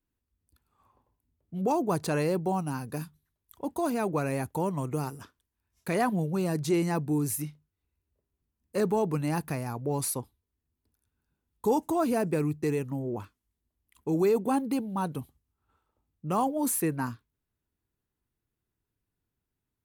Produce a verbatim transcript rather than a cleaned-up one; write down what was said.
Mgbe ọ gwachara ebe ọ na-aga, oke ọhịa gwara ya ka ọ nọdụ ala ka ya nwe onwe ya jee ya bụ ozi ebe ọ bụ na ya ka ya agba ọsọ. Ka oke ọhịa bịarutere n'ụwa, o wee gwa ndị mmadụ na ọnwụ si na